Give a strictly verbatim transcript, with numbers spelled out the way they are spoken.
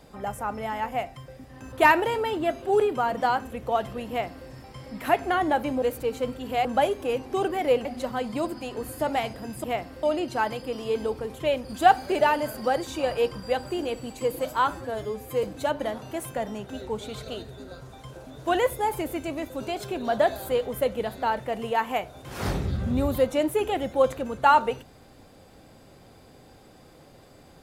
मामला सामने आया है। कैमरे में यह पूरी वारदात रिकॉर्ड हुई है। घटना नवी मुंबई स्टेशन की है। मुंबई के तुर्भे रेलवे जहां युवती उस समय घनसोली है टोली जाने के लिए लोकल ट्रेन, जब तिरालीस वर्षीय एक व्यक्ति ने पीछे से आकर उससे जबरन किस करने की कोशिश की। पुलिस ने सीसीटीवी फुटेज की मदद से उसे गिरफ्तार कर लिया है। न्यूज एजेंसी के रिपोर्ट के मुताबिक